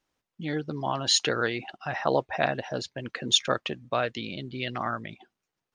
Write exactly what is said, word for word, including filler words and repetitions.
Near the monastery, a helipad has been constructed by the Indian Army.